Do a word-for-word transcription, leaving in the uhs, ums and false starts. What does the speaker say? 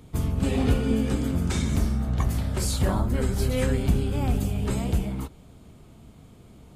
The stronger the tree.